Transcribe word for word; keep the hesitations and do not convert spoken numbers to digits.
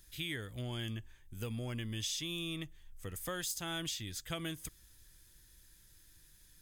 here on The Morning Machine. For the first time, she is coming through.